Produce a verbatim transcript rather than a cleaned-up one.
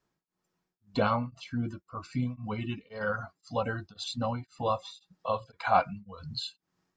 Down through the perfume-weighted air fluttered the snowy fluffs of the cottonwoods.